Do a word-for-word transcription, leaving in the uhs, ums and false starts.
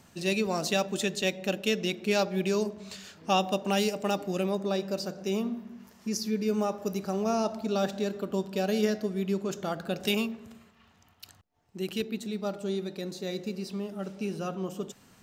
मिल जाएगी, वहाँ से आप उसे चेक करके देख के आप वीडियो आप अपना ही अपना फॉर्म अप्लाई कर सकते हैं। इस वीडियो में आपको दिखाऊंगा आपकी लास्ट ईयर कट ऑफ क्या रही है। तो वीडियो को स्टार्ट करते हैं। देखिए पिछली बार जो ये वैकेंसी आई थी जिसमें अड़तीस हज़ार नौ सौ